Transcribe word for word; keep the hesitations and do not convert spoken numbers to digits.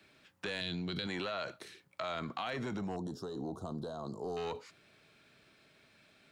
then with any luck, um, either the mortgage rate will come down or